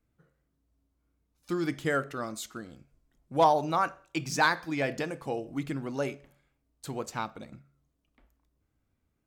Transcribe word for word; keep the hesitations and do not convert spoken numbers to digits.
through the character on screen. While not exactly identical, we can relate to what's happening.